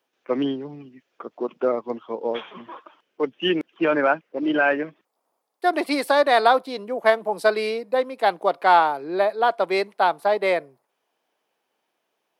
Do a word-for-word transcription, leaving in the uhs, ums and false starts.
ก็มีอยู่ก็กดด่าคนเขาออกคนจีนเที่ยวนี่วะก็มีหลายอยู่เจ้าหน้าที่ชายแดนลาวจีนอยู่แขวงพงศลีได้มีการกวดกาและลาดตระเวนตามชายแดน